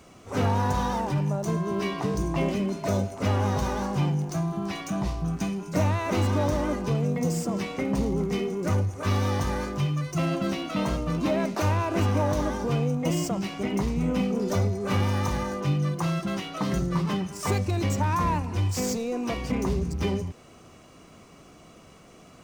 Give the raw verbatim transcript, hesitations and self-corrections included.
Cry, my little baby, don't cry. Daddy's gonna bring you something good. Don't cry. Yeah, Daddy's gonna bring you something real good. Sick and tired seeing my kids go